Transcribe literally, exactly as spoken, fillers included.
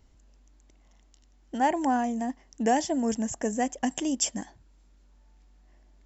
нормально даже можно сказать отлично